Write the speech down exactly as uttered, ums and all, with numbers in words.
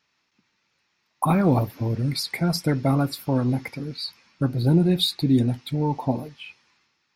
Iowa voters cast their ballots for electors, representatives to the Electoral College.